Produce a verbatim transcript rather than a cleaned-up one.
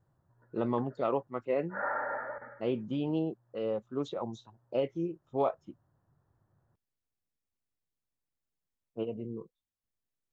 لما ممكن اروح مكان هيديني آه، فلوسي او مستحقاتي في وقتي. هي دي النقطة.